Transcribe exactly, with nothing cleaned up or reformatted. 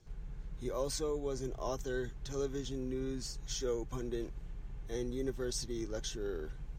He also was an author, television news show pundit, and university lecturer.